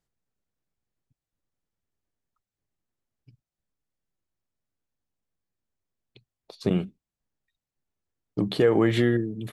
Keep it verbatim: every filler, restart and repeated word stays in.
Sim. O que é hoje